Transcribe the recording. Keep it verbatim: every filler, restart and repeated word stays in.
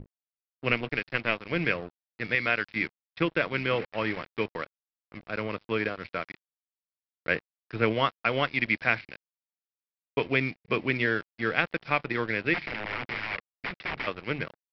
when I'm looking at ten thousand windmills, it may matter to you. Tilt that windmill all you want. Go for it. I don't want to slow you down or stop you, right? Because I want I want you to be passionate. But when but when you're you're at the top of the organization, ten thousand windmills,